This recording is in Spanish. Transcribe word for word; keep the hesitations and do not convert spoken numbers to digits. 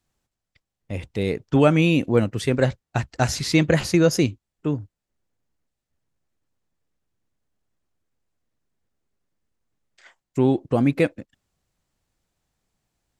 Este, tú a mí, bueno, tú siempre has, has- así siempre has sido así, tú. Tú, tú a mí que,